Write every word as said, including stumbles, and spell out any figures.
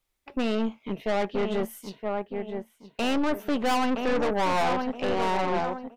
me and feel like you're just and feel like you're just aimlessly going through the world and